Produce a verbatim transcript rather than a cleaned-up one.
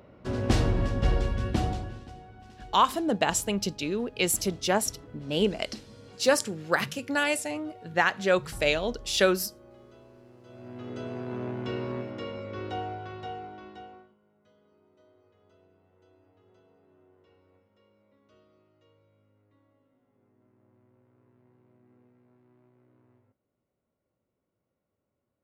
Often the best thing to do is to just name it. Just recognizing that joke failed shows